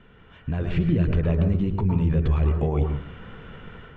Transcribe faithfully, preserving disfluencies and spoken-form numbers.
na thibidi ya kenda nginyagia ikũmi na ithatũ harĩ o ĩmwe.